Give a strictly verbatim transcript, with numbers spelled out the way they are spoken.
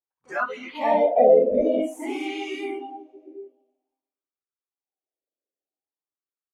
W K A B C